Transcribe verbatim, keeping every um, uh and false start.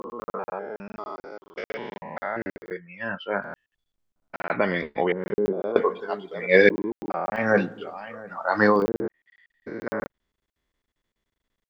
no, nada que tenía, o sea, nada, también, obviamente, porque también es de ahora amigo de